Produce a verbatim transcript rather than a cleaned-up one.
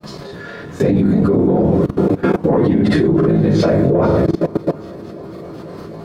then you can Google or YouTube, and it's like, what?